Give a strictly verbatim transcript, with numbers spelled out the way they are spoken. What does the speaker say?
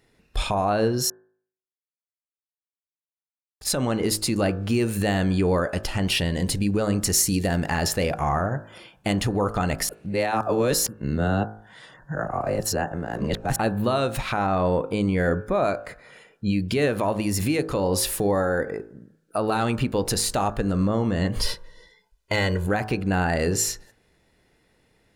pause someone is to like give them your attention and to be willing to see them as they are and to work on ex- I love how in your book you give all these vehicles for allowing people to stop in the moment and recognize